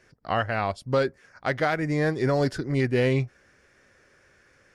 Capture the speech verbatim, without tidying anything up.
our house. But I got it in. It only took me a day.